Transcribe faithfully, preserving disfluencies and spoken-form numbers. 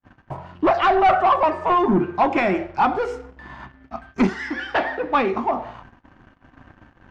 Look, I left off on food. Okay, I'm just... Wait, hold on.